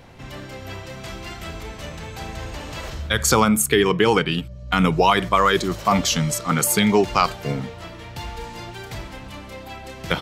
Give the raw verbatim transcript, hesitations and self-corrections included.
Excellent scalability and a wide variety of functions on a single platform.